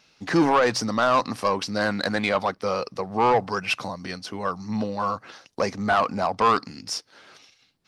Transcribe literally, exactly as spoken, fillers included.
Vancouverites and the mountain folks, and then and then you have like the, the rural British Columbians who are more like mountain Albertans.